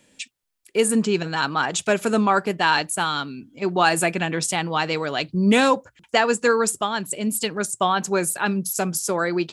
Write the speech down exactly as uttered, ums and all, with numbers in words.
isn't even that much, but for the market that um, it was, I can understand why they were like, nope. That was their response. Instant response was, I'm, I'm sorry, we